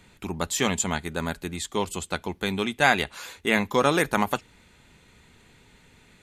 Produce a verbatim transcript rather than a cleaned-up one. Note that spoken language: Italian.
turbazione insomma, che da martedì scorso sta colpendo l'Italia, è ancora allerta, ma faccio